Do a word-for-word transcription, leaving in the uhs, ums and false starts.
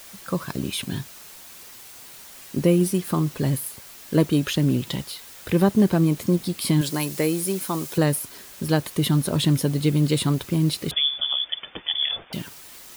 Kochaliśmy. Daisy von Pless. Lepiej przemilczeć. Prywatne pamiętniki księżnej Daisy von Pless z lat tysiąc osiemset dziewięćdziesiąt piąty do